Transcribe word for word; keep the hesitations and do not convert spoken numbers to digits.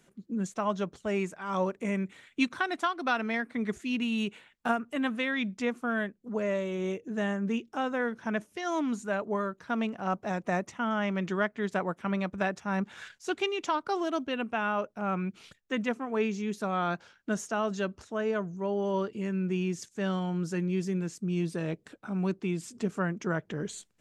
nostalgia plays out. And you kind of talk about American Graffiti um, in a very different way than the other kind of films that were coming up at that time and directors that were coming up at that time. So can you talk a little bit about um, the different ways you saw nostalgia play a role in these films and using this music um, with these different directors?